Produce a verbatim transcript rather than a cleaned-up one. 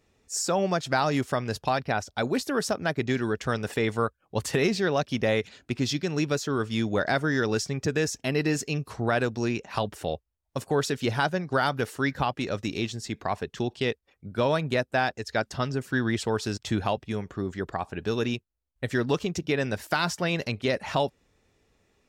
so much value from this podcast. I wish there was something I could do to return the favor. Well, today's your lucky day because you can leave us a review wherever you're listening to this, and it is incredibly helpful. Of course, if you haven't grabbed a free copy of the Agency Profit Toolkit, go and get that. It's got tons of free resources to help you improve your profitability. If you're looking to get in the fast lane and get help